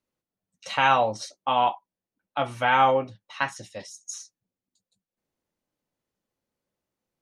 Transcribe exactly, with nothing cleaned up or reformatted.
cows are avowed pacifists.